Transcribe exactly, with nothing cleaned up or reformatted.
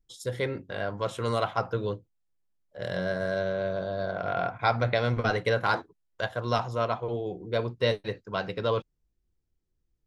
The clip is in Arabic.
سخن، آه، برشلونة راح حط جون. آه، حبة كمان بعد كده تعادلوا في آخر لحظة، راحوا جابوا التالت. وبعد كده